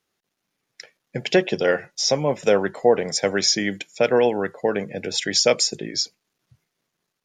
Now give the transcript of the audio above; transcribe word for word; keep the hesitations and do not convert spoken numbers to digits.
In particular, some of their recordings have received federal recording industry subsidies.